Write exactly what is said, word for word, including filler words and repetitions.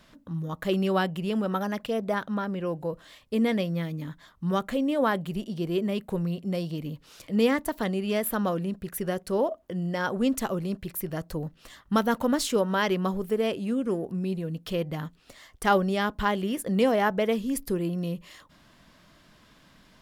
mwaka-inĩ wa ngiri ĩmwe magana kenda ma mĩrongo ĩna na inyanya, mwaka-inĩ wa ngiri igĩrĩ na ikũmi na igĩrĩ. Nĩ yatabanirie Summer Olympics ithatũ na Winter Olympics ithatũ. Mathako macio marĩ mahũthĩre euro mirioni kenda. Taũni ya Paris nĩyo ya mbere history-inĩ